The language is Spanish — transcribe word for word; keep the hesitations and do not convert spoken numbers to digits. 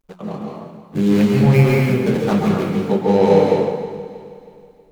Y es muy interesante, un poco